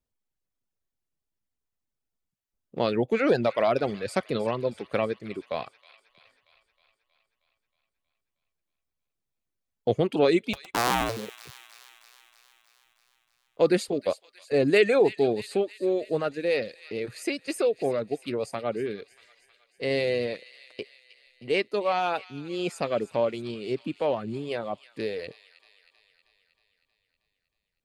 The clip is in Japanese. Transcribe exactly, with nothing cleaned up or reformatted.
まあ、ろくじゅうえんだからあれだもんね、さっきのオランダと比べてみるか。あ、ほんとだ、エーピー、あ、で、そうか。えー、レ、レオと走行同じで、えー、不正値走行がごキロ下がる、えー、えレートがに下がる代わりに エーピー パワーに上がって、